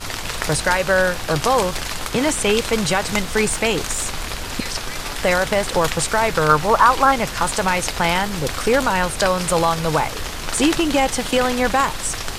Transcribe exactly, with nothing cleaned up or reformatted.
prescriber, or both in a safe and judgment-free space. Your cerebral therapist or prescriber will outline a customized plan with clear milestones along the way, so you can get to feeling your best.